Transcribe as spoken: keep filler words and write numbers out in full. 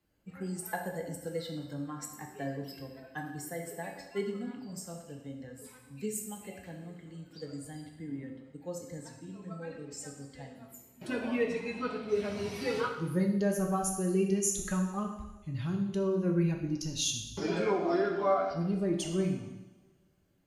Increased after the installation of the mast at the rooftop, and besides that, they did not consult the vendors. This market cannot live for the designed period because it has been remodeled several times. The vendors have asked the leaders to come up and handle the rehabilitation. Whenever it rains,